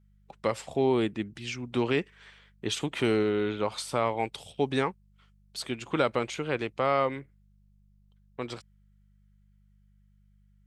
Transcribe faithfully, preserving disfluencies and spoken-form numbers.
coupe afro et des bijoux dorés. Et je trouve que genre ça rend trop bien. Parce que du coup, la peinture, elle est pas, comment dire,